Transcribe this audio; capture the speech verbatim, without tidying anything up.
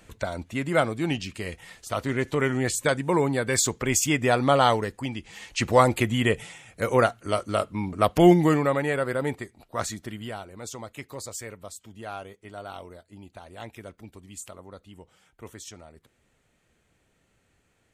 importanti. Ed Ivano Dionigi, che è stato il rettore dell'Università di Bologna, adesso presiede Alma Laura e quindi ci può anche dire, eh, ora la, la, la pongo in una maniera veramente quasi triviale, ma insomma, che cosa serve a studiare e la laurea in Italia, anche dal punto di vista lavorativo professionale?